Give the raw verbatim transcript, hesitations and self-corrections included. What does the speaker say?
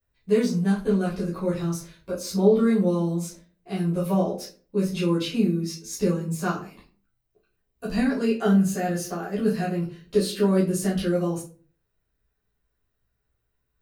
There's nothing left of the courthouse but smoldering walls and the vault with George Hughes still inside. Apparently unsatisfied with having destroyed the center of all